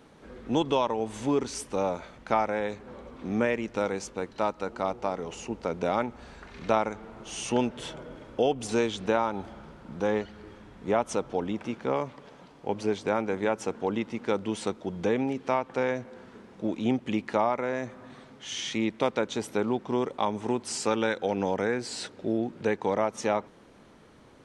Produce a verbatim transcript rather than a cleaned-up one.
Nu doar o vârstă care merită respectată ca atare, o sută de ani, dar sunt optzeci de ani de viață politică, optzeci de ani de viață politică dusă cu demnitate, cu implicare și toate aceste lucruri am vrut să le onorez cu decorația